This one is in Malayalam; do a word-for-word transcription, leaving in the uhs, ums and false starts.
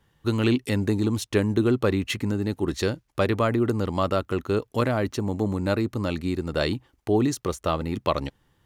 ങ്ങളിൽ എന്തെങ്കിലും സ്റ്റണ്ടുകൾ പരീക്ഷിക്കുന്നതിനെക്കുറിച്ച് പരിപാടിയുടെ നിർമ്മാതാക്കൾക്ക് ഒരാഴ്ച മുമ്പ് മുന്നറിയിപ്പ് നൽകിയിരുന്നതായി പോലീസ് പ്രസ്താവനയിൽ പറഞ്ഞു.